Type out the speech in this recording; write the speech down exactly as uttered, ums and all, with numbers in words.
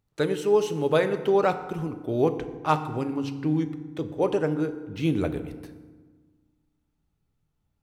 تٔمِس اوس مُبینہٕ طور اکھ کرٛہُن کوٹ، اکھ وۄنمٕژ ٹوپۍ تہٕ گۄٹہٕ رنٛگہٕ جین لگٲوِتھ ۔